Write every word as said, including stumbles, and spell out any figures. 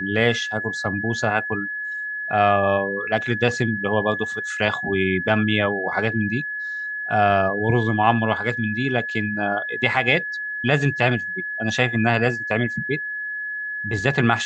جلاش، هاكل سمبوسه، هاكل آه الاكل الدسم اللي هو برضه ف- فراخ وباميه وحاجات من دي، آه ورز معمر وحاجات من دي. لكن آه دي حاجات لازم تعمل في البيت، انا شايف انها لازم تعمل في البيت، بالذات المحشي.